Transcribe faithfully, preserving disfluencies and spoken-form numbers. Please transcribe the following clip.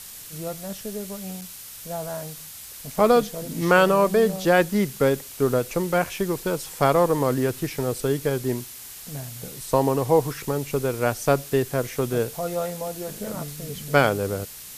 زیاد نشده با این روند؟ حالا منابع جدید باید دولت، چون بخشی گفته از فرار مالیاتی شناسایی کردیم، بله. سامانه ها هوشمند شده، رصد بهتر شده، پایه‌های مالیاتی هم افزایش پیدا. بله بله